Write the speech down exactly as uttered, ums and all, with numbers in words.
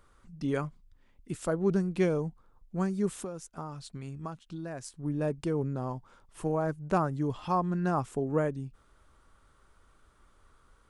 Dear, if I wouldn't go when you first asked me, much less will I go now, for I have done you harm enough already.